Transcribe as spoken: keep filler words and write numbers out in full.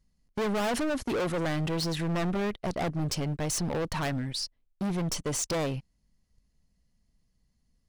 The arrival of the overlanders is remembered at Edmonton by some old-timers, even to this day.